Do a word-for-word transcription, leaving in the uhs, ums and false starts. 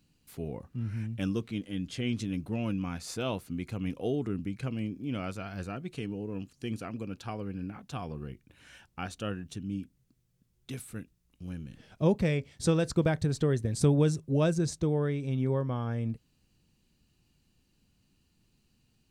for, mm-hmm. and looking and changing and growing myself and becoming older and becoming, you know, as I, as I became older and things I'm going to tolerate and not tolerate, I started to meet different women. Okay. So let's go back to the stories then. So was, was a story in your mind